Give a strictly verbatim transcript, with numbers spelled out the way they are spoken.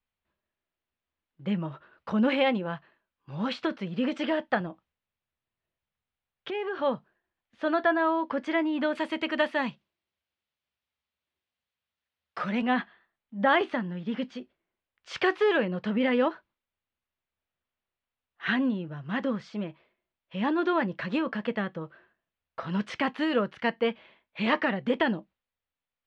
でもこの部屋にはもう一つ入り口があったの。警部補、その棚をこちらに移動させてください。これがだいさんの入り口、地下通路への扉よ。犯人は窓を閉め、部屋のドアに鍵をかけた後、この地下通路を使って部屋から出たの。